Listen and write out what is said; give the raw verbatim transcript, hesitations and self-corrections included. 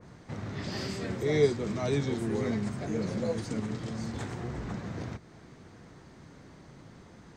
Yeah, but nah, it's just one.